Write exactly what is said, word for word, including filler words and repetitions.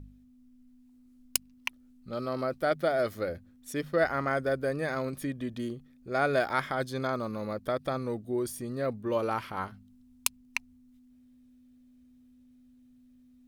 Nɔnɔmetata eve si ƒe amadede nye aŋutiɖiɖi la le axadzi na nɔnɔmetata nogo si nye blɔ la xa.